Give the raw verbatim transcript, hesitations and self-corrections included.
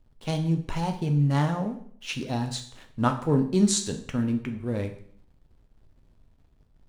"Can you pat him now?" she asked, not for an instant turning to Gray.